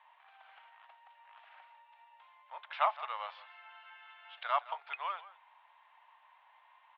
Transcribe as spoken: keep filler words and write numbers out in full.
Und geschafft oder was? Strafpunkte null?